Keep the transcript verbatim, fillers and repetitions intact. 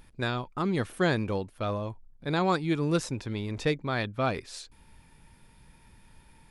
Now, I'm your friend, old fellow, and I want you to listen to me and take my advice.